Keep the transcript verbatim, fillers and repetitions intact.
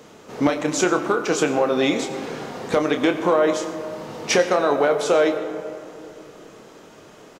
You might consider purchasing one of these. Come at a good price. Check on our website.